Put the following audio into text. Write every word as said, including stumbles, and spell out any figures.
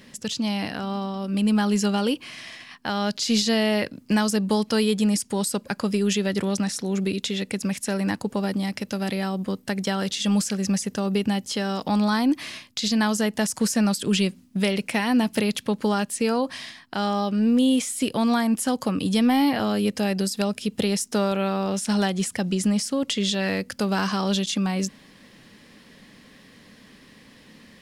skutočne minimalizovali. Čiže naozaj bol to jediný spôsob, ako využívať rôzne služby. Čiže keď sme chceli nakupovať nejaké tovary alebo tak ďalej, čiže museli sme si to objednať online. Čiže naozaj tá skúsenosť už je veľká naprieč populáciou. My si online celkom ideme. Je to aj dosť veľký priestor z hľadiska biznisu, čiže kto váhal, že či má ísť